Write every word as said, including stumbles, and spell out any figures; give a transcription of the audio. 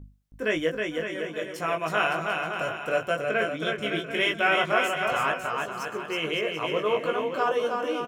यत्र यत्र गच्छामः तत्र तत्र वीथि विक्रेतारः संस्कृतेः अवलोकनं कारयन्ति।